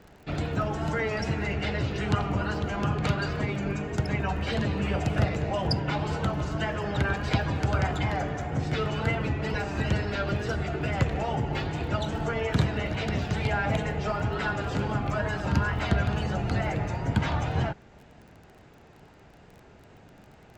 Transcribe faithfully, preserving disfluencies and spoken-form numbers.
No friends in the industry, my brothers, man, my brothers, they, they don't care to be a fact. Whoa, I was never snapping when I chat before that app. Stood on everything I said and never took it back. Whoa, no friends in the industry, I had to draw the line between my brothers and my enemies, a fact.